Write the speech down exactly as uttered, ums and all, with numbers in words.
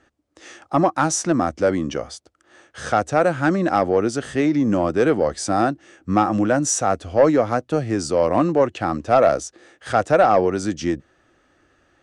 اما اصل مطلب اینجاست. خطر همین عوارض خیلی نادر واکسن معمولاً صدها یا حتی هزاران بار کمتر از خطر عوارض جدی